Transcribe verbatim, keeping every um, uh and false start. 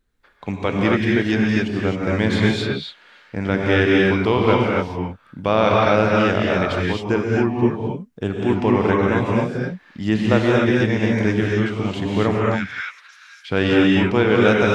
Compartir experiencias durante meses en la que el fotógrafo va cada día al spot del pulpo, el pulpo lo reconoce y es la vida que tienen entre ellos dos como si fuera un... O sea, y el pulpo de verdad